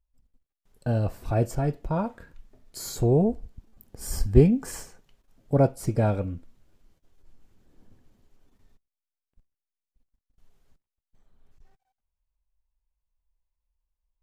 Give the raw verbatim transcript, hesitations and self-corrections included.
Äh, Freizeitpark, Zoo, Sphinx oder Zigarren?